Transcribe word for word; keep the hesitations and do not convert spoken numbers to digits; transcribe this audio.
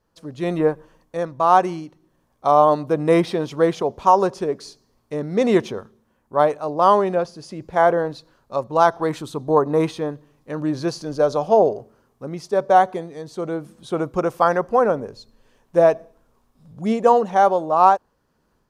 Virginia embodied um, the nation's racial politics in miniature, right? Allowing us to see patterns of black racial subordination and resistance as a whole. Let me step back and, and sort of sort of put a finer point on this, that we don't have a lot